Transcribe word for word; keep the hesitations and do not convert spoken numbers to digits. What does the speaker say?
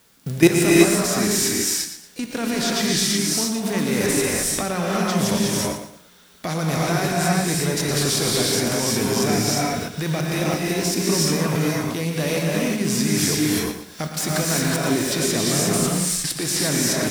Desavançantes e travestis, quando envelhecem, para onde vão? Parlamentares e integrantes da sociedade civil organizada debateram esse problema que ainda é imprevisível. A psicanalista Letícia Lanz, especialista